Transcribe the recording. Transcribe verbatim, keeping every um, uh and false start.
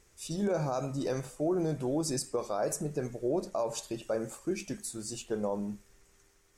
Viele haben die empfohlene Dosis bereits mit dem Brotaufstrich beim Frühstück zu sich genommen.